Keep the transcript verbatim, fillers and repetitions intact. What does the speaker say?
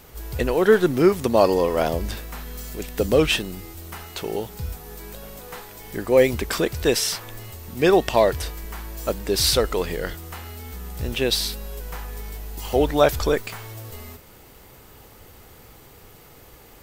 In order to move the model around with the motion tool, you're going to click this middle part of this circle here and just hold left click